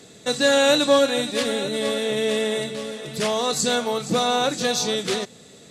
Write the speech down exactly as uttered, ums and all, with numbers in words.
دل بریدی تا آسمون پر کشیدی